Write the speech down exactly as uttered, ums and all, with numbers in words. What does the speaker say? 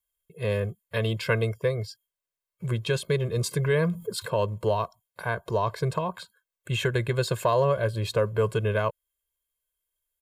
and any trending things. We just made an Instagram. It's called Block at Blocks and Talks. Be sure to give us a follow as we start building it out.